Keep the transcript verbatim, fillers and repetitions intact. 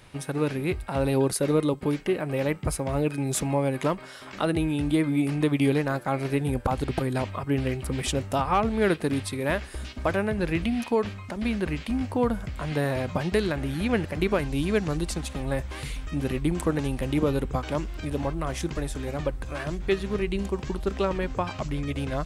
Server இருக்குது. அதில் ஒரு சர்வரில் போயிட்டு அந்த எலைட் பாஸை வாங்குறது நீங்கள் சும்மாவே இருக்கலாம். அதை நீங்கள் இங்கே இந்த வீடியோவில் நான் காட்டுறதே நீங்கள் பார்த்துட்டு போயிடலாம் அப்படின்ற இன்ஃபர்மேஷனை தாழ்மையோடு தெரிவிச்சுக்கிறேன். பட் ஆனால் இந்த ரிடீம் கோட் தம்பி இந்த ரிடீம் கோட் அந்த பண்டில் அந்த ஈவெண்ட் கண்டிப்பாக இந்த ஈவெண்ட் வந்துச்சுன்னு வச்சுக்கோங்களேன், இந்த ரிடீம் கோடை நீங்கள் கண்டிப்பாக எதிர்பார்க்கலாம். இதை மட்டும் நான் அஷ்யூர் பண்ணி சொல்லிடுறேன். பட் ரேம்பேஜுக்கும் ரிடீம் கோட் கொடுத்துருக்கலாமேப்பா அப்படின்னு கேட்டிங்கன்னா